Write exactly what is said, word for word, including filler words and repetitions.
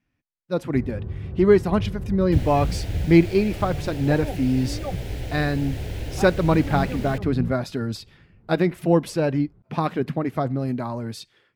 That's what he did. He raised one hundred fifty million bucks, made eighty-five percent net of fees, and sent the money packing back to his investors. I think Forbes said he pocketed twenty-five million dollars